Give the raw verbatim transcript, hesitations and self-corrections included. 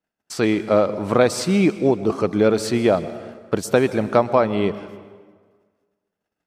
в России отдыха для россиян представителям компании